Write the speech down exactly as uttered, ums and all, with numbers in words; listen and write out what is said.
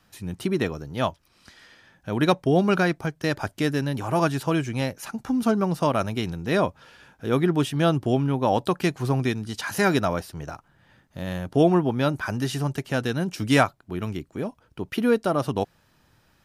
수 있는 팁이 되거든요. 우리가 보험을 가입할 때 받게 되는 여러 가지 서류 중에 상품 설명서라는 게 있는데요. 여기를 보시면 보험료가 어떻게 구성되어 있는지 자세하게 나와 있습니다. 에, 보험을 보면 반드시 선택해야 되는 주계약 뭐 이런 게 있고요. 또 필요에 따라서 넣